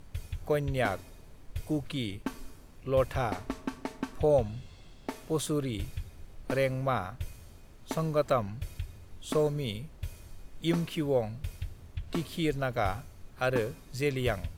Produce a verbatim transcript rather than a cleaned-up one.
कन्याक, कुकी, लथा, फोम, पचुरी, रेंगमा, संगतम, सौमी, यिमखिउं, तिखिर नागा आरो जेलियांग।